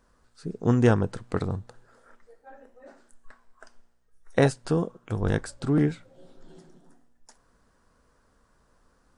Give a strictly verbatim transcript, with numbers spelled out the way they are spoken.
¿sí? Un diámetro, perdón. Esto lo voy a extruir.